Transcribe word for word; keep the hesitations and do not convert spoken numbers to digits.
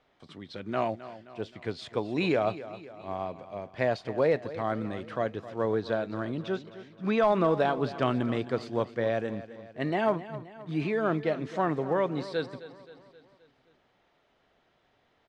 So we said no, just because Scalia uh, uh, passed away at the time, and they tried to throw his hat in the ring, and just we all know that was done to make us look bad. And and now you hear him get in front of the world, and he says, the,